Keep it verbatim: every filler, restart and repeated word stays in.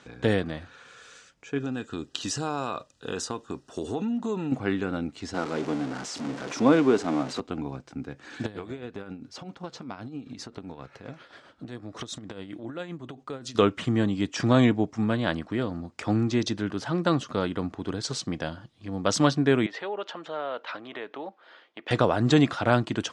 네, 네. 최근에 그 기사에서 그 보험금 관련한 기사가 이번에 나왔습니다. 중앙일보에서 아마 썼던 것 같은데 네. 여기에 대한 성토가 참 많이 있었던 것 같아요. 네, 뭐 그렇습니다. 이 온라인 보도까지 넓히면 이게 중앙일보뿐만이 아니고요. 뭐 경제지들도 상당수가 이런 보도를 했었습니다. 이게 뭐 말씀하신 대로 이 세월호 참사 당일에도 이 배가 완전히 가라앉기도